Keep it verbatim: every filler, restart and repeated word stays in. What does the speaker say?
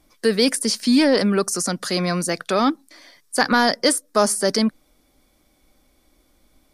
bewegst dich viel im Luxus- und Premium-Sektor. Sag mal, ist Boss seitdem